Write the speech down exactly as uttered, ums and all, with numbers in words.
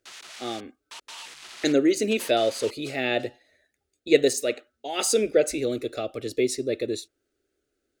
Um, and the reason he fell, so he had he had this like awesome Gretzky Hlinka Cup, which is basically like a, this